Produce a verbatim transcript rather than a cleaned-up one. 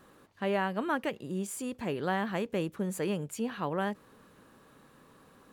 係啊，咁阿吉爾斯皮咧喺被判死刑之後咧。